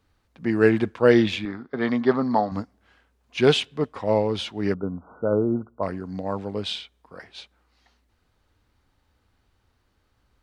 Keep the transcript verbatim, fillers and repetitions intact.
to be ready to praise you at any given moment, just because we have been saved by your marvelous grace.